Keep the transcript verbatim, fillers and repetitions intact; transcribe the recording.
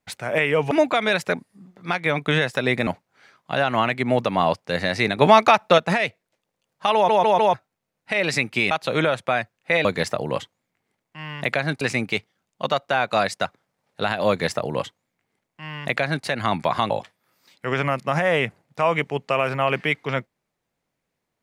Sitä ei ole. Munkaan mielestä mäkin on kyseistä liikennut, ajanut ainakin muutamaan otteeseen siinä, kun vaan katsoo, että hei, haluaa luo, luo, luo Helsinkiin, katso ylöspäin, hei oikeasta ulos. Mm. Eikä se nyt Helsinki, ota tää kaista ja lähde oikeasta ulos. Mm. Eikä se nyt sen hampaa hankoo. Joku sanoo, että no hei, taukiputtalaisena oli pikkusen